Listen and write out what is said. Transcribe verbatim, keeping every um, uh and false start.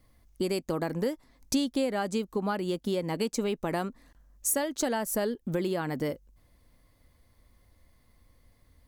இதைத் தொடர்ந்து D. K. Rajiv Kumar இயக்கிய நகைச்சுவைப் படம் சல் சலா சல் வெளியானது.